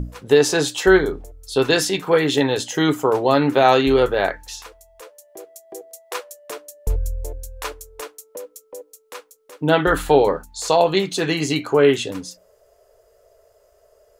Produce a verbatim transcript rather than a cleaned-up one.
This is true, so this equation is true for one value of x. Number four, solve each of these equations.